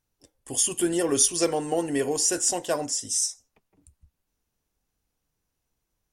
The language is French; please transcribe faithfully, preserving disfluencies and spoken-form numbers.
Pour soutenir le sous-amendement numéro sept cent quarante-six.